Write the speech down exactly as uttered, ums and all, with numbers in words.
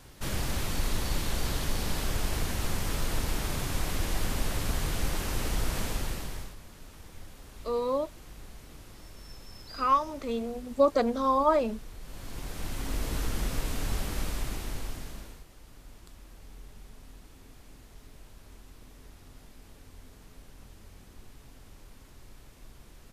Ừ, không thì vô tình thôi.